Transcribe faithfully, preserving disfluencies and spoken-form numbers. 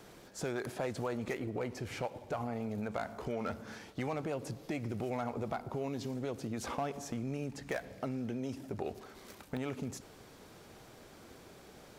so that it fades away and you get your weight of shot dying in the back corner. You want to be able to dig the ball out of the back corners, you want to be able to use height, so you need to get underneath the ball. When you're looking to